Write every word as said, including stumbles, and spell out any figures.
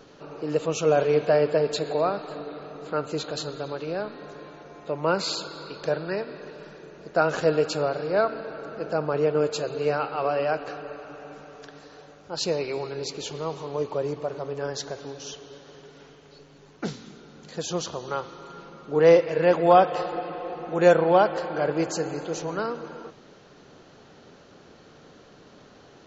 Ildefonso Larrieta eta etxekoak, Franziska Santamaria, Tomas Ikerne eta Angel Etxebarria eta Mariano Etxandia abadeak. Hasi egigun elizkizuna, jangoikoari parkamena eskatuz. Jesus jauna, gure erreguak, gure erruak garbitzen dituzuna,